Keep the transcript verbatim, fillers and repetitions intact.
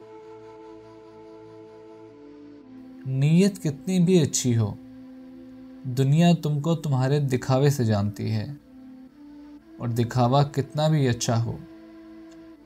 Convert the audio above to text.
नीयत कितनी भी अच्छी हो, दुनिया तुमको तुम्हारे दिखावे से जानती है, और दिखावा कितना भी अच्छा हो,